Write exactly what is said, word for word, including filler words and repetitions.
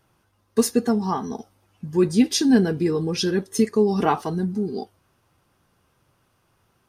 — поспитав Гано, бо дівчини на білому жеребці коло графа не було.